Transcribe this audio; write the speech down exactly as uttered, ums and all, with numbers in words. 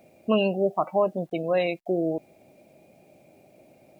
มึงกูขอโทษจริงๆเว้ยกู